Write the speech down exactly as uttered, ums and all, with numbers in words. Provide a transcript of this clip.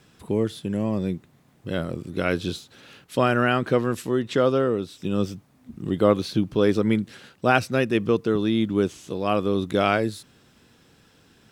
of course, you know, I think, yeah, the guys just flying around covering for each other, was, you know, regardless who plays. I mean, last night they built their lead with a lot of those guys.